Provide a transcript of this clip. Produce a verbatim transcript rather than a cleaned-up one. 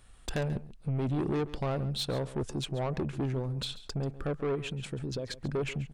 Tennant immediately applied himself with his wonted vigilance to make preparations for his expedition.